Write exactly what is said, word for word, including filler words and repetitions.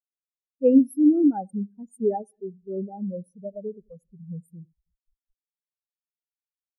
তেইছ জুনৰ মাজনিশা চিৰাজ উদ্দৌলা মুৰ্ছিদাবাদত উপস্থিত হৈছিল।